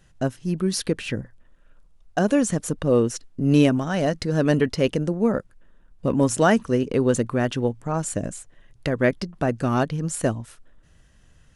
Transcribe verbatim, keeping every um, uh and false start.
of Hebrew Scripture. Others have supposed Nehemiah to have undertaken the work, but most likely it was a gradual process, directed by God himself.